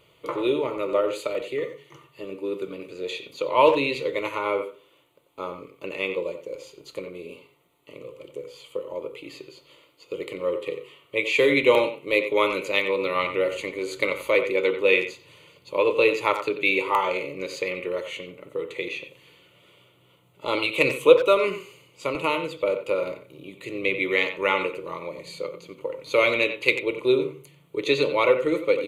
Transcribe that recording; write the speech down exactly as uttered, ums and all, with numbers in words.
glue on the large side here and glue them in position. So all these are going to have um, an angle like this. It's going to be angled like this for all the pieces so that it can rotate. Make sure you don't make one that's angled in the wrong direction because it's going to fight the other blades. So all the blades have to be high in the same direction of rotation. Um, you can flip them sometimes, but uh, you can maybe round it the wrong way, so it's important. So I'm going to take wood glue, which isn't waterproof, but